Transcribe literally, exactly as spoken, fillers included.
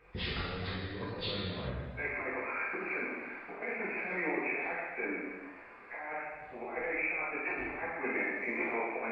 Thanks, Michael. Listen, Witness Samuel Jackson passed why they shot the two black women in California.